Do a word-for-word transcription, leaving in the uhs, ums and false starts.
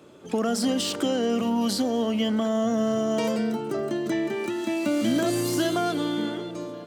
پر از عشق روزای من. نفس من